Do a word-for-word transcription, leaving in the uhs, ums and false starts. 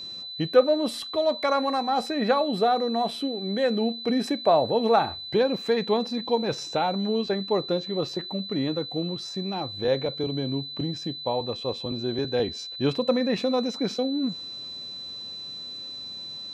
Então vamos colocar a mão na massa e já usar o nosso menu principal. Vamos lá. Perfeito. Antes de começarmos, é importante que você compreenda como se navega pelo menu principal da sua Sony Z V dez. Eu estou também deixando na descrição um